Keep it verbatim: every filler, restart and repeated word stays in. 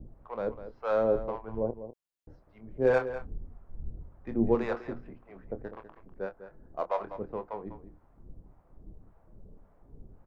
konec, samozřejmě s tím, že ty důvody asi všichni už tak jako slyšíte a bavili jsme se o tom i